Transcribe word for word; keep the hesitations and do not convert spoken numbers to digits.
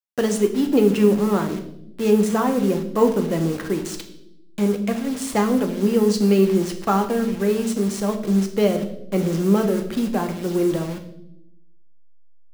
But as the evening drew on, the anxiety of both of them increased, and every sound of wheels made his father raise himself in his bed and his mother peep out of the window.